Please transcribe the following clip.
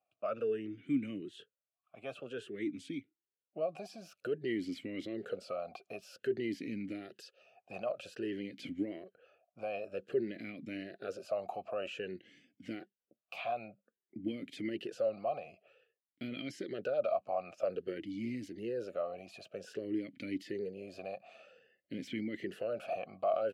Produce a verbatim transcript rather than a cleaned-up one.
bundling, who knows? I guess we'll just wait and see. Well, this is good news as far as I'm concerned. It's good news in that they're not just leaving it to rot. They're, they're putting it out there as its own corporation that can work to make its own money. And I set my dad up on Thunderbird years and years ago, and he's just been slowly updating and using it, and it's been working fine for him. But I've